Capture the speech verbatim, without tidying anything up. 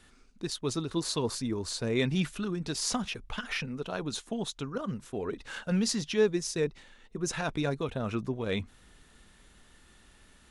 This was a little saucy, you'll say, and he flew into such a passion that I was forced to run for it, and Missus Jervis said it was happy I got out of the way.